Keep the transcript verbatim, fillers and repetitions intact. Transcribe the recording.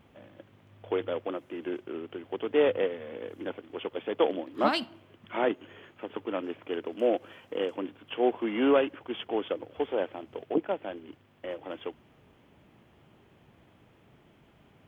講演会を行っているということで、えー、皆さんにご紹介したいと思います。はい、はい、早速なんですけれども、えー、本日調布 ユーアイ 福祉公社の細谷さんと及川さんに、えー、お話を